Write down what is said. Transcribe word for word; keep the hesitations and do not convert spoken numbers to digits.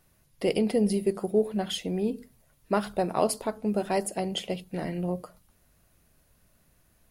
Der intensive Geruch nach Chemie macht beim Auspacken bereits einen schlechten Eindruck.